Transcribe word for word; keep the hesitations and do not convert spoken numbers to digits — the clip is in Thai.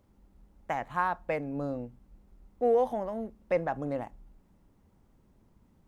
แต่ถ้าเป็นมึงกูก็คงต้องเป็นแบบมึงนี่แหละ